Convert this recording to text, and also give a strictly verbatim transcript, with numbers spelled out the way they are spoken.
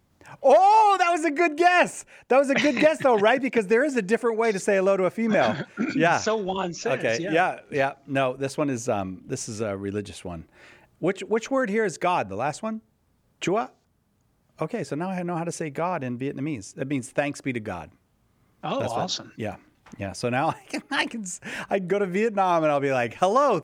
Oh, that was a good guess. That was a good guess, though, right? Because there is a different way to say hello to a female. Yeah. So Juan says. Okay. Yeah. yeah. Yeah. No, this one is um. This is a religious one. Which which word here is God? The last one, Chua. Okay, so now I know how to say God in Vietnamese. That means thanks be to God. Oh, That's awesome. What, yeah. Yeah. So now I can I can I can go to Vietnam and I'll be like, hello,